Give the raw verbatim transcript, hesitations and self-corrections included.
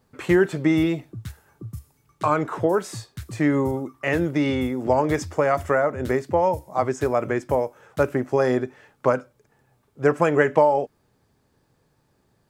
appear to be on course to end the longest playoff drought in baseball. Obviously, a lot of baseball left to be played, but they're playing great ball.